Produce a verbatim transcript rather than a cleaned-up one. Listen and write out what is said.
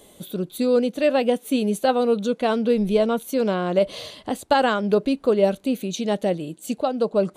Istruzioni, tre ragazzini stavano giocando in via Nazionale, sparando piccoli artifici natalizi, quando qualcuno